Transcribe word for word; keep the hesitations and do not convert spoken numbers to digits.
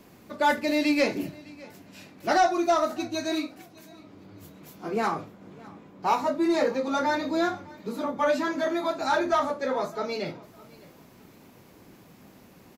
काट के ले लेंगे। लगा पूरी ताकत कितनी है तेरी? अब यहाँ ताकत भी नहीं है तेरे को लगाने को, यहाँ दूसरों को परेशान करने को सारी ताकत तेरे पास कमी नहीं।